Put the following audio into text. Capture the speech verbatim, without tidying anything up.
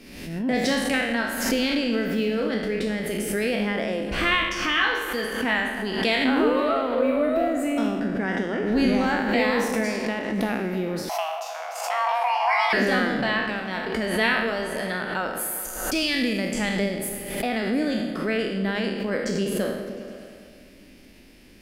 that just got an outstanding review in three two nine six three and had a packed house this past weekend. Oh, we were busy. Oh, congratulations. We yeah, love that. It was great. That, that review was fantastic. Double back on that because that was an outstanding attendance and a really great night for it to be so